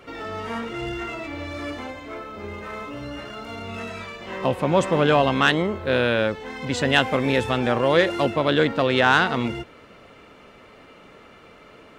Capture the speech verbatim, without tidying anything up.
El famós pavelló alemany, eh, dissenyat per Mies van der Rohe, el pavelló italià amb